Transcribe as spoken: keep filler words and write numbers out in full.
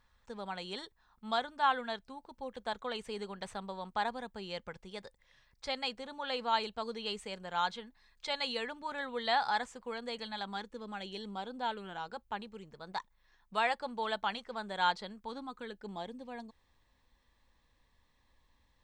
மருத்துவமனையில் மருந்தாளுநர் தூக்கு போட்டு தற்கொலை செய்து கொண்ட சம்பவம் பரபரப்பை ஏற்படுத்தியது. சென்னை திருமுல்லைவாயில் பகுதியைச் சேர்ந்த ராஜன் சென்னை எழும்பூரில் உள்ள அரசு குழந்தைகள் நல மருத்துவமனையில் மருந்தாளுநராக பணிபுரிந்து வந்தார். வழக்கம் போல பணிக்கு வந்த ராஜன் பொதுமக்களுக்கு மருந்து வழங்கும்